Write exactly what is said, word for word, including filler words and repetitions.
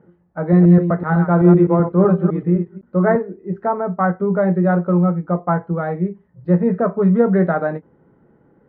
Again ये पठान का भी रिकॉर्ड तोड़ चुकी थी। तो गाइस इसका मैं पार्ट टू का इंतजार करूंगा कि कब पार्ट टू आएगी। जैसे इसका कुछ भी अपडेट आता नहीं